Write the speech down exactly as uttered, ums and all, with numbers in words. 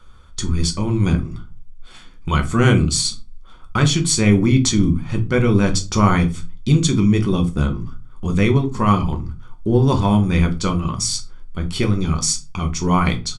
to his own men. My friends, I should say we two had better let drive into the middle of them, or they will crown all the harm they have done us by killing us outright.